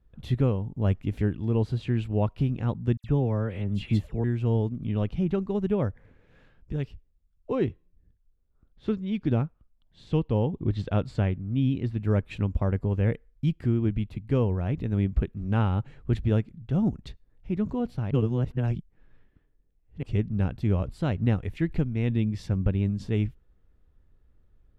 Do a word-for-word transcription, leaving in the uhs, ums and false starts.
to go. Like if your little sister's walking out the door and she's four years old, you're like, hey, don't go out the door. Be like, oi, so iku na. Soto, which is outside. Ni is the directional particle there. Iku would be to go, right? And then we put na, which would be like, don't. Hey, don't go outside. Go to the left. Kid not to go outside. Now, if you're commanding somebody and say,